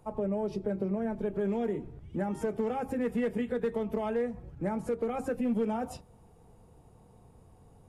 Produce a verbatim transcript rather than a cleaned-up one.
apă nouă și pentru noi, antreprenorii. Ne-am săturat să ne fie frică de controale, ne-am săturat să fim vânați.